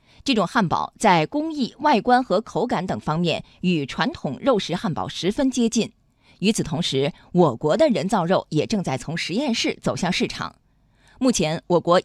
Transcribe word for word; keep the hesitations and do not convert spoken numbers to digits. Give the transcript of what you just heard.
这种汉堡在工艺、外观和口感等方面与传统肉食汉堡十分接近。与此同时，我国的人造肉也正在从实验室走向市场。目前，我国